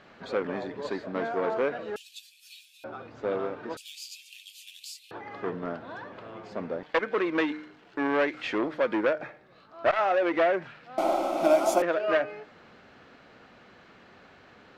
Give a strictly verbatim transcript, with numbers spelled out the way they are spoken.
So many, as you can see from those guys there. So uh, from uh, Sunday. Everybody meet Rachel, if I do that. Ah, there we go. Hello, say hello there.